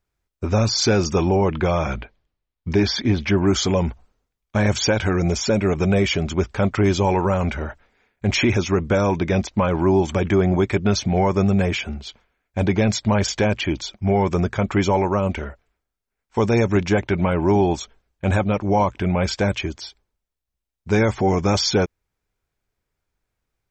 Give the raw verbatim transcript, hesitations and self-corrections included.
Thus says the Lord God, This is Jerusalem. I have set her in the center of the nations with countries all around her, and she has rebelled against my rules by doing wickedness more than the nations, and against my statutes more than the countries all around her. For they have rejected my rules, and have not walked in my statutes. Therefore thus said